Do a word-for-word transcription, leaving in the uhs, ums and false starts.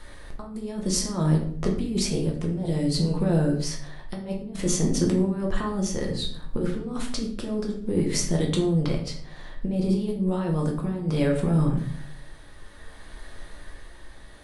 On the other side, the beauty of the meadows and groves, and magnificence of the royal palaces, with lofty gilded roofs that adorned it, made it even rival the grandeur of Rome.